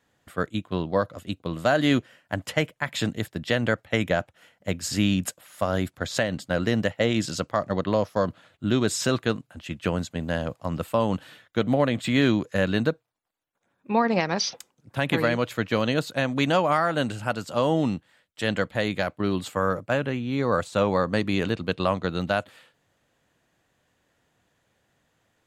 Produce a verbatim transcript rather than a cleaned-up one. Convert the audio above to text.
for equal work of equal value and take action if the gender pay gap exceeds five percent. Now, Linda Hayes is a partner with law firm Lewis Silken, and she joins me now on the phone. Good morning to you, uh, Linda. Morning, Emmett. Thank you very much for joining us. And um, we know Ireland has had its own gender pay gap rules for about a year or so, or maybe a little bit longer than that.